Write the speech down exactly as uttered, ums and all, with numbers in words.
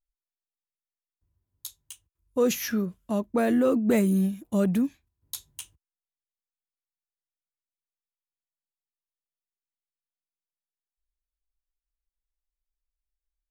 Oṣù Ọ̀pẹ ló gbẹ̀yìn ọdún.